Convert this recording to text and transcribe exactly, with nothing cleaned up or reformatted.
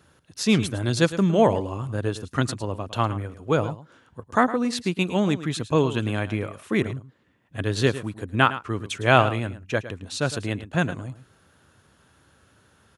It seems, then, as if the moral law, that is, the principle of autonomy of the will, were properly speaking only presupposed in the idea of freedom, and as if we could not prove its reality and objective necessity independently.